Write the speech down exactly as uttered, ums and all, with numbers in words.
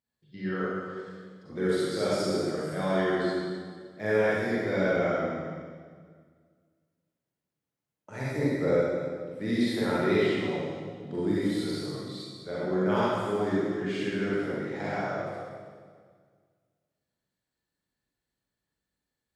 hear their successes and their failures. And I think that um, I think that these foundational belief systems that we're not fully appreciative that we have